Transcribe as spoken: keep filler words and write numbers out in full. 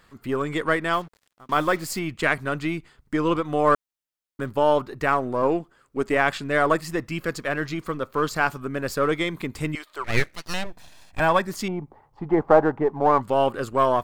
feeling it right now. Um, I'd like to see Jack Nunge be a little bit more involved down low with the action there. I'd like to see the defensive energy from the first half of the Minnesota game continue throughout the game. And I'd like to see C J Frederick get more involved as well